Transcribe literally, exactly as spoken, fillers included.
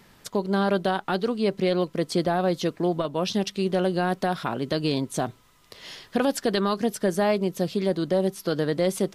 naroda, a drugi je prijedlog predsjedavajućeg kluba bošnjačkih delegata Halida Genca. Hrvatska demokratska zajednica hiljadu devetsto devedesete.